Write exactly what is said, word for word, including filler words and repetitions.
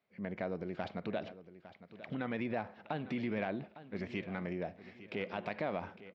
mercado del gas natural. Una medida antiliberal, es decir, una medida que atacaba